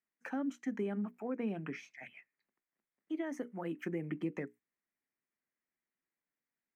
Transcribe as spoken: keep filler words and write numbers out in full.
comes to them before they understand. He doesn't wait for them to get their